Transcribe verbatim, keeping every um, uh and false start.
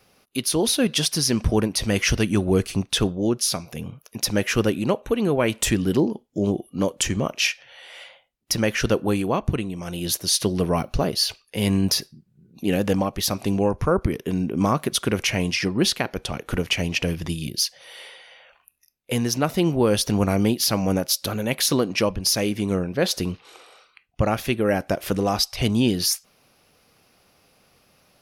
It's also just as important to make sure that you're working towards something and to make sure that you're not putting away too little or not too much, to make sure that where you are putting your money is the, still the right place. And, you know, there might be something more appropriate, and markets could have changed. Your risk appetite could have changed over the years. And there's nothing worse than when I meet someone that's done an excellent job in saving or investing, but I figure out that for the last ten years,